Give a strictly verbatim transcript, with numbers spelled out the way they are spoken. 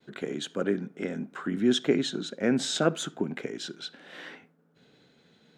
case, but in, in previous cases and subsequent cases,